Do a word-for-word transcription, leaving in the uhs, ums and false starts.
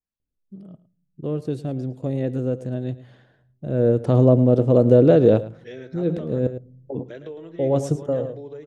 Doğru söylüyorsun. Ha, bizim Konya'da zaten hani e, tahıl ambarı falan derler ya. Evet, Şimdi, hatta bak, e, o- ben de onu diyecektim. O Ovası Konya'nın da buğdayı